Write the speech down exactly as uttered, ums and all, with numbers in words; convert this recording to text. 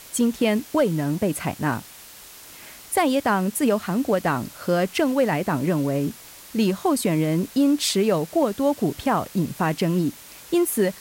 今天未能被采纳。在野党自由韩国党和正未来党认为，李候选人因持有过多股票引发争议，因此